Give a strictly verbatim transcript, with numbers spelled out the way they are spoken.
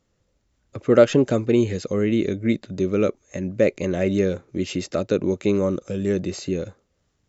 A production company has already agreed to develop and back an idea which he started working on earlier this year